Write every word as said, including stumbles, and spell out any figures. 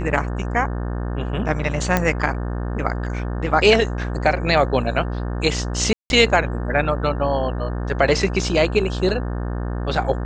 drástica. Uh-huh. La milanesa es de carne, de vaca. De vaca. Es de carne vacuna, ¿no? Es sí, sí de carne, ¿verdad? No, no, no, no. ¿Te parece que si hay que elegir, o sea, o